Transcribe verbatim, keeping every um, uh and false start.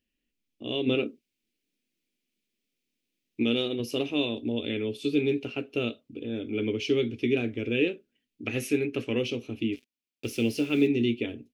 اه ما انا ما انا انا الصراحه ما يعني مبسوط ان انت حتى ب- آه، لما بشوفك بتجري على الجرايه بحس ان انت فراشه وخفيف. بس نصيحه مني ليك يعني،